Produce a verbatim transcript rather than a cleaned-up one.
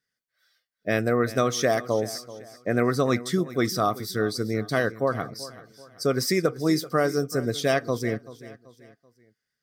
And there was no shackles, and there was only two police officers in the entire courthouse. So to see the police presence and the shackles,